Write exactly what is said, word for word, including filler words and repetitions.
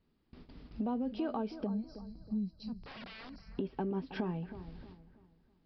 Barbecue oysters is a must try.